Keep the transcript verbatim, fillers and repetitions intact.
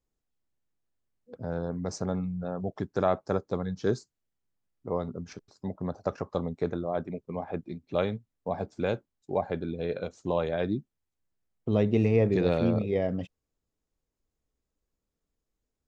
آه، مثلا ممكن تلعب ثلاث تمارين شيست. لو أنت مش ممكن ما تحتاجش اكتر من كده، اللي هو عادي ممكن واحد انكلاين، واحد فلات، واحد اللي هي فلاي عادي. والله دي اللي هي بيبقى كده. فيه مش